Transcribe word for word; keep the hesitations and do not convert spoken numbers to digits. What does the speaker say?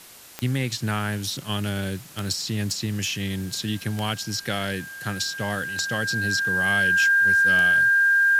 He makes knives on a on a C N C machine, so you can watch this guy kind of start. He starts in his garage with uh,